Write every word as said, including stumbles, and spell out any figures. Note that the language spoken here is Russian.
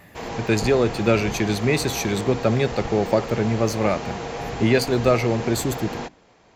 это сделать и даже через месяц, через год, там нет такого фактора невозврата. И если даже он присутствует